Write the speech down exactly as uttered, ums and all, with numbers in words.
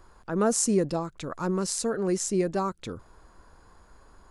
I must see a doctor. I must certainly see a doctor.